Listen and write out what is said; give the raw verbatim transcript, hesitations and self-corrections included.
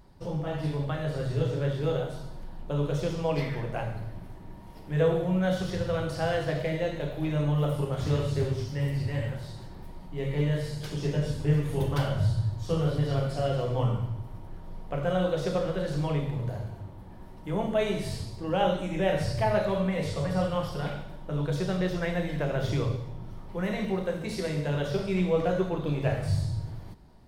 Companys i companyes regidors i regidores, l'educació és molt important. Mireu, una societat avançada és aquella que cuida molt la formació dels seus nens i nenes, i aquelles societats ben formades són les més avançades del món. Per tant, l'educació per nosaltres és molt important. I en un país plural i divers, cada cop més, com és el nostre, l'educació també és una eina d'integració, una eina importantíssima d'integració i d'igualtat d'oportunitats.